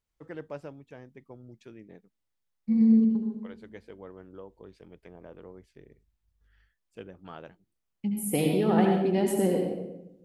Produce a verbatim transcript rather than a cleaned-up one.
Lo que le pasa a mucha gente con mucho dinero. Por eso es que se vuelven locos y se meten a la droga y se, se desmadran. ¿En serio? ¿Hay videos de